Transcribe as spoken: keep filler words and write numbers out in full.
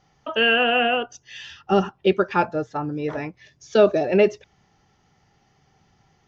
it. Uh, apricot does sound amazing. So good. And it's